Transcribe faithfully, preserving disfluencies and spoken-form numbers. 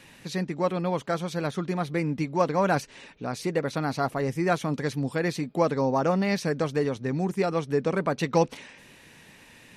sesenta y cuatro nuevos casos en las últimas veinticuatro horas. Las siete personas fallecidas son tres mujeres y cuatro varones, dos de ellos de Murcia, dos de Torre Pacheco.